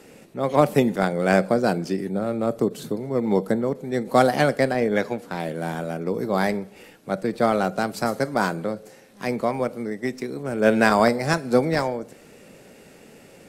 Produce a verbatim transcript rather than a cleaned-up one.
nó có thỉnh thoảng là có giản dị nó nó tụt xuống một, một cái nốt, nhưng có lẽ là cái này là không phải là là lỗi của anh, mà tôi cho là tam sao thất bản thôi. Anh có một cái chữ mà lần nào anh hát giống nhau